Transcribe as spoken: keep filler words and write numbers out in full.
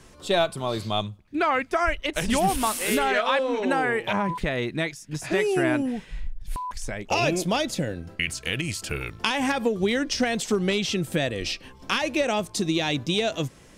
Shout out to Molly's mum. No, don't. It's your mum. No, I no. Okay, next this next round. Fuck's sake. Oh, it's my turn. It's Eddie's turn. I have a weird transformation fetish. I get off to the idea of